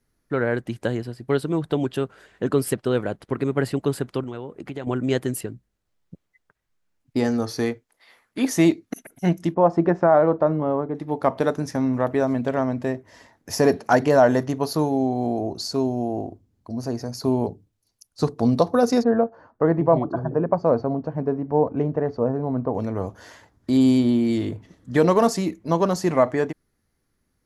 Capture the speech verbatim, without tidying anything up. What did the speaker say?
explorar artistas y eso así. Por eso me gustó mucho el concepto de Brad, porque me pareció un concepto nuevo y que llamó mi atención. Entiendo, sí. Y sí, tipo así que sea algo tan nuevo que tipo capte la atención rápidamente, realmente se le- hay que darle tipo su, su, ¿cómo se dice? Su, sus puntos, por así decirlo. Porque tipo a Ujú, mucha gente ujú. le pasó eso, a mucha gente tipo le interesó desde el momento bueno luego. Y yo no conocí, no conocí rápido.